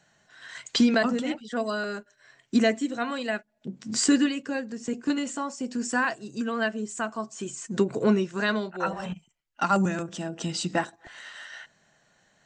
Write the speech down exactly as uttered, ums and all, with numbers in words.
Puis il m'a donné, OK. puis genre, euh, il a dit vraiment, il a ceux de l'école, de ses connaissances et tout ça, il, il en avait cinquante-six. Donc on est vraiment Ah bon, hein. ouais. Ah ouais, OK, OK, super.